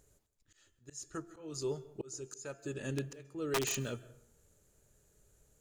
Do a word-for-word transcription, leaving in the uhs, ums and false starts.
This proposal was accepted and a declaration of